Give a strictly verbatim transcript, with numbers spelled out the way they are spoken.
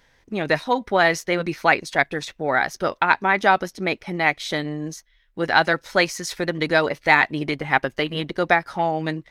you know, the hope was they would be flight instructors for us. But I, my job was to make connections with other places for them to go if that needed to happen. If they needed to go back home and